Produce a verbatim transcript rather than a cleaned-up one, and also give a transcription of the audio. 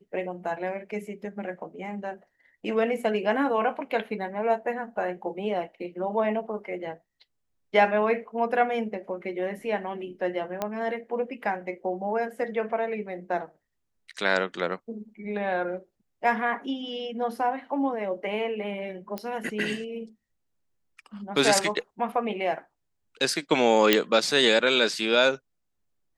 preguntarle a ver qué sitios me recomiendan. Y bueno, y salí ganadora porque al final me hablaste hasta de comida, que es lo bueno porque ya, ya me voy con otra mente, porque yo decía, no, listo, ya me van a dar el puro picante, ¿cómo voy a hacer yo para alimentarme? Claro, claro. Claro. Ajá, y no sabes como de hoteles, cosas así, no Pues sé, es que, algo más familiar. es que como ya vas a llegar a la ciudad,